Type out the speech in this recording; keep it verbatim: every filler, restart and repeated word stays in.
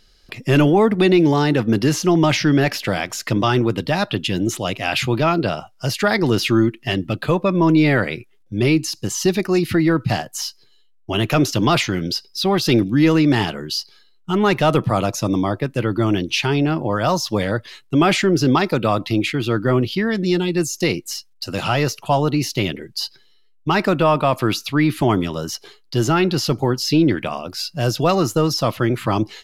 An award-winning line of medicinal mushroom extracts combined with adaptogens like ashwagandha, astragalus root, and Bacopa monnieri, made specifically for your pets. When it comes to mushrooms, sourcing really matters. Unlike other products on the market that are grown in China or elsewhere, the mushrooms in Mycodog tinctures are grown here in the United States to the highest quality standards. Mycodog offers three formulas designed to support senior dogs, as well as those suffering from